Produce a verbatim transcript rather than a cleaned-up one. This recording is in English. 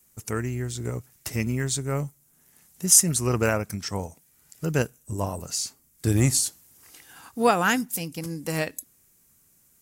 thirty years ago, ten years ago. This seems a little bit out of control, a little bit lawless. Denise? Well, I'm thinking that